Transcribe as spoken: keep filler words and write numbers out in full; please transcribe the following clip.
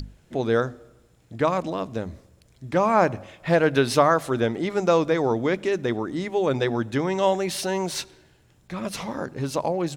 People there, God loved them. God had a desire for them. Even though they were wicked, they were evil, and they were doing all these things, God's heart has always